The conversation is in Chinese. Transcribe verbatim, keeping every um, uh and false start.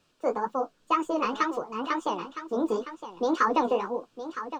字德夫，江西南昌府南昌县人，民籍，明朝政治人物。明朝政